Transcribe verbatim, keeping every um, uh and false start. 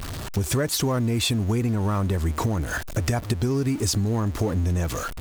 With threats to our nation waiting around every corner, adaptability is more important than ever.